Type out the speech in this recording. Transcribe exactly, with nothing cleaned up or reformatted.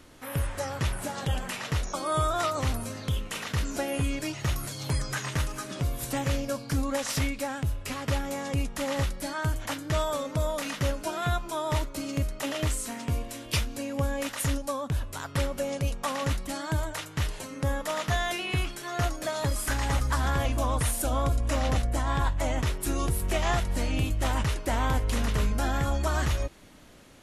Oh, baby 二人の暮らしが輝いてたあの思い出はもう deep inside 君はいつも窓辺に置いた名もない花さ愛をそっと伝え続けていただけど今は